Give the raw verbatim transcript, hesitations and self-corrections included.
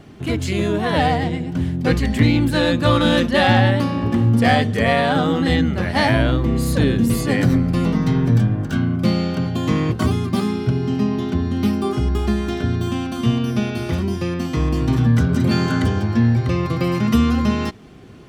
Get you high, but your dreams are gonna die, tied down in the house of sin.